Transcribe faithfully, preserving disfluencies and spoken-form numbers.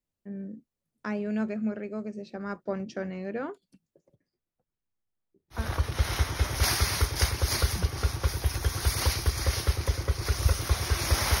Mm, Hay uno que es muy rico que se llama poncho negro. Ah.